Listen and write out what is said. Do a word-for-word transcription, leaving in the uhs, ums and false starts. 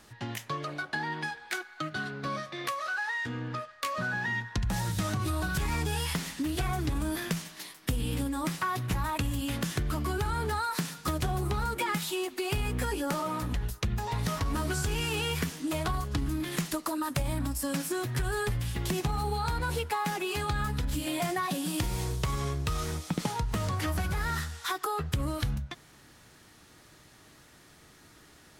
続く希望の光は消えない。風が運ぶ